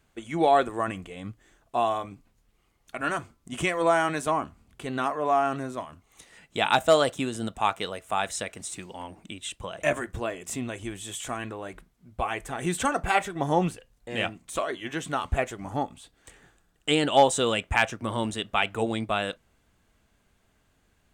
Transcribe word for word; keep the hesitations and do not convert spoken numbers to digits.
but you are the running game. Um, I don't know. You can't rely on his arm. Cannot rely on his arm. Yeah, I felt like he was in the pocket like five seconds too long each play. Every play. It seemed like he was just trying to like buy time. He was trying to Patrick Mahomes it. And yeah. sorry, you're just not Patrick Mahomes. And also like Patrick Mahomes it by going by